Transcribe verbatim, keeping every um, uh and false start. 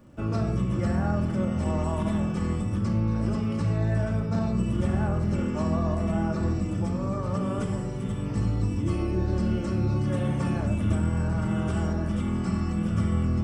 About the alcohol, I don't care about the alcohol. I don't want you to have mine.